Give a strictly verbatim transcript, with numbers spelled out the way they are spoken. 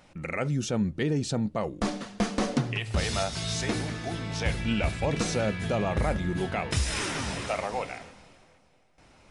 Ràdio Sant Pere i Sant Pau. F M cent u punt zero. La força de la ràdio local. Tarragona.